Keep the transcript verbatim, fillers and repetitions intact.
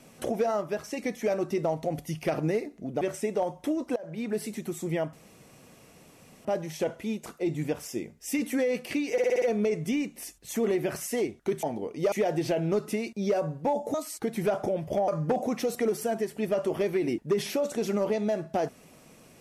Trouver un verset que tu as noté dans ton petit carnet, ou un verset dans toute la Bible si tu te souviens pas du chapitre et du verset. Si tu as écrit et médites sur les versets que tu as, tu as déjà noté, il y a beaucoup de choses que tu vas comprendre, beaucoup de choses que le Saint-Esprit va te révéler, des choses que je n'aurais même pas dit.